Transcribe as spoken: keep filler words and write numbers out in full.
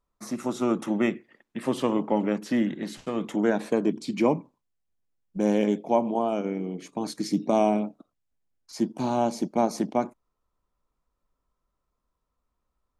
Il faut se retrouver, il faut se reconvertir et se retrouver à faire des petits jobs. Ben, crois-moi, euh, je pense que c'est pas, c'est pas, c'est pas, c'est pas